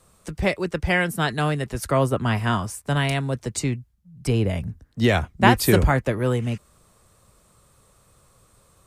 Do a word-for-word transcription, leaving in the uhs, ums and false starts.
the pa- with the parents not knowing that this girl's at my house than I am with the two dating. Yeah, that's the part that really makes.